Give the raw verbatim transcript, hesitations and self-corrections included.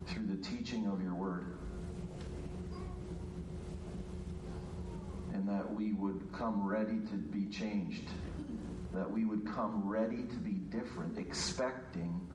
through the teaching of your word. And that we would come ready to be changed. That we would come ready to be different, expecting